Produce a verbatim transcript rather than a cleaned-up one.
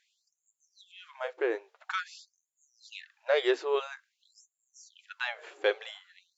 My friend because nine years old spend time with family